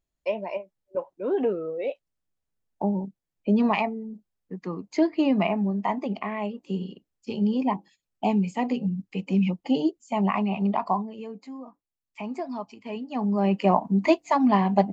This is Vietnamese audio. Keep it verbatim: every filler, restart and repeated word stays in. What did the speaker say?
Em là em nổi đứa đừ ấy. Ồ, thế nhưng mà em từ từ trước khi mà em muốn tán tỉnh ai ấy, thì chị nghĩ là em phải xác định, phải tìm hiểu kỹ xem là anh này anh đã có người yêu chưa. Tránh trường hợp chị thấy nhiều người kiểu thích xong là bật